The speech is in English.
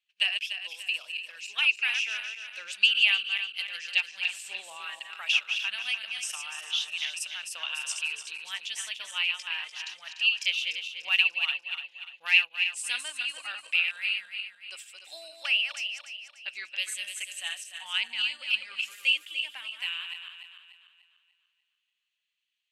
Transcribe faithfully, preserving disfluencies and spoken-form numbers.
that people feel. There's light pressure, there's medium, and there's definitely full-on pressure. Kind of like a massage, you know, sometimes they'll ask you, do you want just like a light touch? Do you want deep tissue? What do you want? Right? Some of you are bearing the full weight of your business success on you, and you're thinking about that